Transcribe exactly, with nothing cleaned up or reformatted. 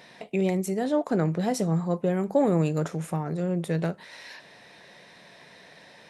语言机，但是我可能不太喜欢和别人共用一个厨房，就是觉得